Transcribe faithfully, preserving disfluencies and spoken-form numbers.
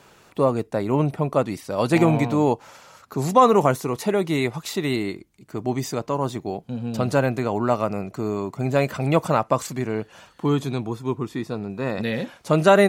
하겠다 이런 평가도 있어요. 어제 경기도 어. 그 후반으로 갈수록 체력이 확실히 그 모비스가 떨어지고 음흠. 전자랜드가 올라가는 그 굉장히 강력한 압박 수비를 보여주는 모습을 볼 수 있었는데 네. 전자랜